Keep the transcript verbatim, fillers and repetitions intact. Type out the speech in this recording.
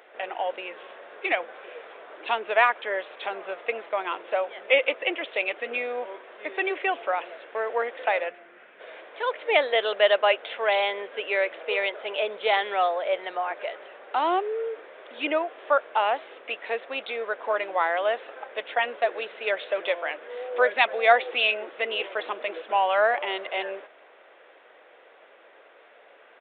and all these, you know, tons of actors, tons of things going on. So it, it's interesting. It's a new, it's a new field for us. We're we're excited. Talk to me a little bit about trends that you're experiencing in general in the market. Um, you know, for us, because we do recording wireless, the trends that we see are so different. For example, we are seeing the need for something smaller and and